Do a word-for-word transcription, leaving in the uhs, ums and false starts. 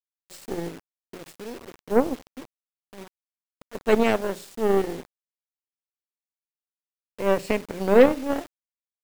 pronto, apanhava-se, era sempre noiva,